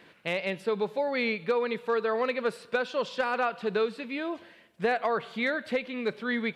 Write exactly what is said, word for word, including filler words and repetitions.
And, and so before we go any further, I want to give a special shout out to those of you that are here taking the three-week